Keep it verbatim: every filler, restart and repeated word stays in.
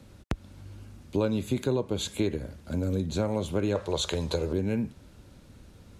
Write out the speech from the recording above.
Planifica la pesquera, analitzant les variables que intervenen